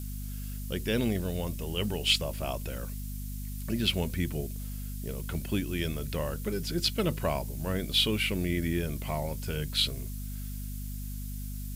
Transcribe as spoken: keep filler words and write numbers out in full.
Like, they don't even want the liberal stuff out there. They just want people, you know, completely in the dark. But it's it's been a problem, right? The social media and politics and